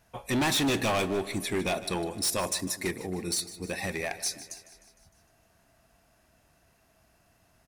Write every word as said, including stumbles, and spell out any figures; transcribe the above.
Imagine a guy walking through that door and starting to give orders with a heavy accent.